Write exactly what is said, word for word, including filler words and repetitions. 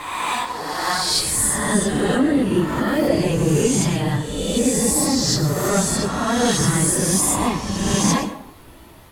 As a permanently private-label retailer, it is essential for us to prioritize the respect, protect,